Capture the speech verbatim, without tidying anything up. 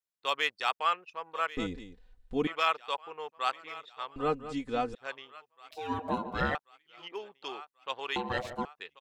তবে জাপান সম্রাটের পরিবার তখনও প্রাচীন সাম্রাজ্যিক রাজধানী কিয়োটো শহরে বাস করতেন।